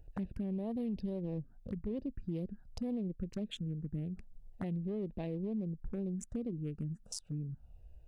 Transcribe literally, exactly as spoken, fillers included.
After another interval, a bird appeared, turning the projection in the bank, and rode by a woman pulling steadily against the stream.